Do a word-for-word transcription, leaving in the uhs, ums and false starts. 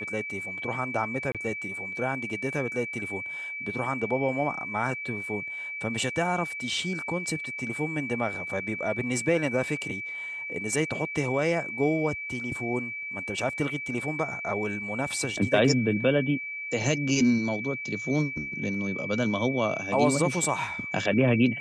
بتلاقي التليفون، بتروح عند عمتها بتلاقي التليفون، بتروح عند جدتها بتلاقي التليفون، بتروح عند بابا وماما معاها التليفون. فمش هتعرف تشيل كونسبت التليفون من دماغها. فبيبقى بالنسبه لي ده فكري، ان ازاي تحط هوايه جوه التليفون، ما انت مش عارف تلغي التليفون بقى، او المنافسه انت شديده عايز جدا. بالبلدي تهجن موضوع التليفون، لانه يبقى بدل ما هو هجين اوظفه وحش صح. اخليه هجين